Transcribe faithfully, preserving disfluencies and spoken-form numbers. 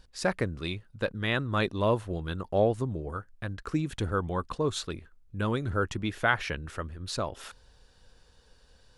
Secondly, that man might love woman all the more, and cleave to her more closely, knowing her to be fashioned from himself.